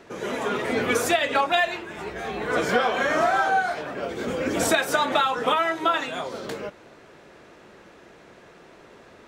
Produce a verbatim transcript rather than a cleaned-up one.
We said, y'all ready? Let's go. He said something about burn money.